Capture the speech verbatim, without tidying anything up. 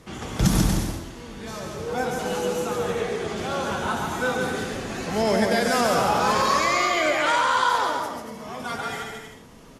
Come on, hit that nine.